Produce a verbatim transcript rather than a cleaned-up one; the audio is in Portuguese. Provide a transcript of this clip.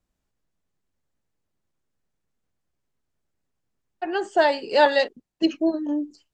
Eu não sei, olha, tipo.